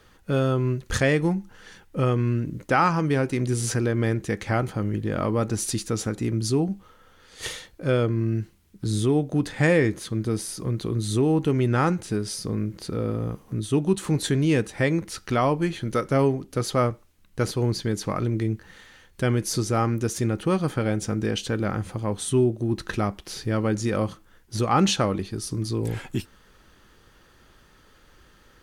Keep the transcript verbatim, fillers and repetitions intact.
ähm, Prägung. Ähm, da haben wir halt eben dieses Element der Kernfamilie, aber dass sich das halt eben so ähm, so gut hält und, das, und, und so dominant ist und, äh, und so gut funktioniert, hängt, glaube ich, und da, da, das war das, worum es mir jetzt vor allem ging, damit zusammen, dass die Naturreferenz an der Stelle einfach auch so gut klappt, ja, weil sie auch so anschaulich ist und so. Ich